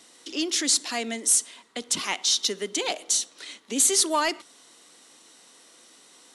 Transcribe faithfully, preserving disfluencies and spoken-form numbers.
interest payments attached to the debt. This is why